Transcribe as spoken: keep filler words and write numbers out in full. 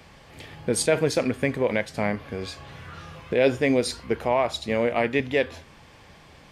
That's definitely something to think about next time, because the other thing was the cost. You know, I did get